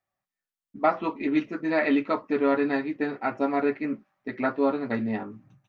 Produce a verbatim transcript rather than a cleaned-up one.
Batzuk ibiltzen dira helikopteroarena egiten atzamarrekin teklatuaren gainean.